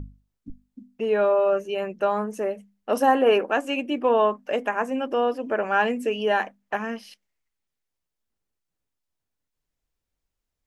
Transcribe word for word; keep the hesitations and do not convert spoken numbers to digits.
Dios, y entonces, o sea, le digo así, tipo, estás haciendo todo súper mal enseguida. Ay,